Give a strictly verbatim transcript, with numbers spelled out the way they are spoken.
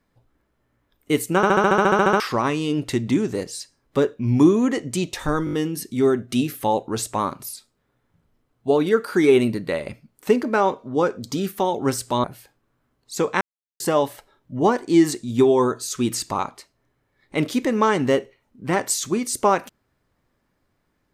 It's not trying to do this, but mood determines your default response. While you're creating today, think about what default response. So ask yourself, what is your sweet spot? And keep in mind that that sweet spot